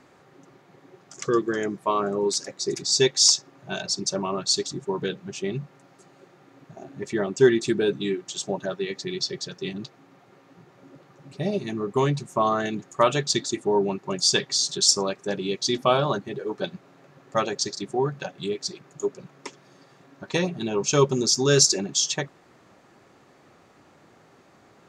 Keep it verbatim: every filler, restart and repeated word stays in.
program files x eighty-six uh, since I'm on a sixty-four bit machine. Uh, if you're on thirty-two bit, you just won't have the x eighty-six at the end. Okay, and we're going to find Project sixty-four one point six. Just select that E X E file and hit open. project sixty-four dot E X E. Open. Okay, and it'll show up in this list, and it's checked